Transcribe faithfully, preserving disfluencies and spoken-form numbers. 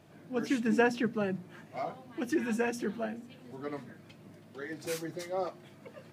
What's your disaster plan? Huh? What's your disaster plan? We're going to raise everything up.